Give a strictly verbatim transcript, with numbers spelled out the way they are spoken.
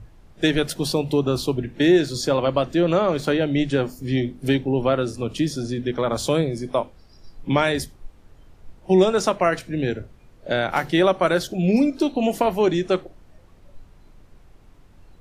teve a discussão toda sobre peso, se ela vai bater ou não. Isso aí a mídia veiculou várias notícias e declarações e tal. Mas, pulando essa parte primeiro, é, a Keila aparece muito como favorita